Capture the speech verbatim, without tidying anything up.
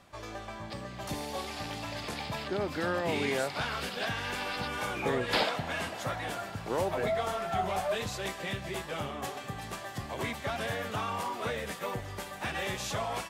Good girl, Leah. Hey. Roll it. Are we gonna do what they say can't be done? We've got a long way to go and a short